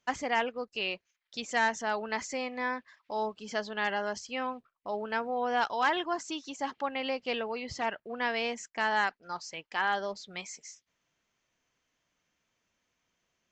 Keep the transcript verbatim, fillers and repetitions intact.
hacer algo que quizás a una cena o quizás una graduación o una boda o algo así, quizás ponele que lo voy a usar una vez cada, no sé, cada dos meses.